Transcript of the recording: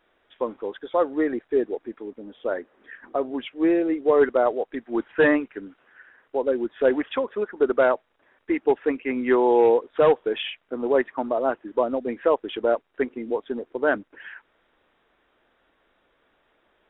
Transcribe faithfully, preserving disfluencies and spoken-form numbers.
phone calls because I really feared what people were going to say. I was really worried about what people would think and what they would say. We've talked a little bit about people thinking you're selfish, and the way to combat that is by not being selfish about thinking what's in it for them.